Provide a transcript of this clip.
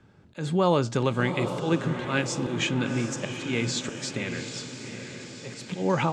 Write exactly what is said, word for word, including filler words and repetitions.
as well as delivering a fully compliant solution that meets F D A strict standards. Explore how